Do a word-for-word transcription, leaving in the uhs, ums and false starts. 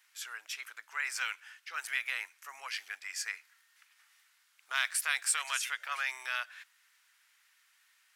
Officer-in-Chief of the Grey Zone, joins me again from Washington, D C Max, thanks so much for coming. Uh,